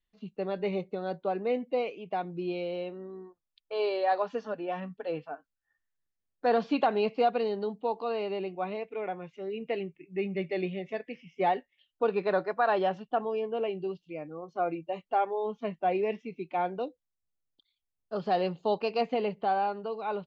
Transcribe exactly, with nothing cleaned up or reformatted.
sistemas de gestión actualmente y también eh, hago asesorías a empresas. Pero sí, también estoy aprendiendo un poco de, de lenguaje de programación de, intel- de, de inteligencia artificial, porque creo que para allá se está moviendo la industria, ¿no? O sea, ahorita estamos, se está diversificando, o sea, el enfoque que se le está dando a los